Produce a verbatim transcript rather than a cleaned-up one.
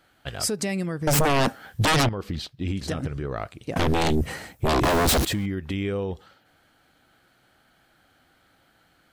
So Daniel Murphy's not Daniel Murphy's he's done. Not going to be a Rocky. Yeah. I mean, it was a two-year deal.